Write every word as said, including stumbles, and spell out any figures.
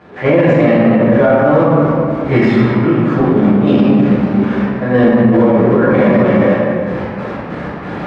Handstand got is really cool and unique, and then what we're working at like that.